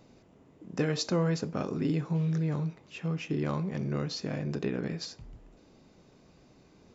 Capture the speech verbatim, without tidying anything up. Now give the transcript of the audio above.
There are stories about Lee Hoon Leong, Chow Chee Yong, and Noor Sia in the database.